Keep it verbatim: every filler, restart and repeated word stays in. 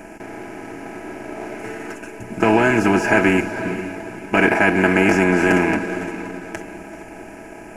The lens was heavy, but it had an amazing zoom.